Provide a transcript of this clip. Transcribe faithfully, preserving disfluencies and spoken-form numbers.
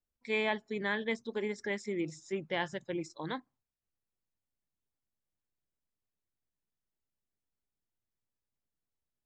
que al final eres tú que tienes que decidir si te hace feliz o no.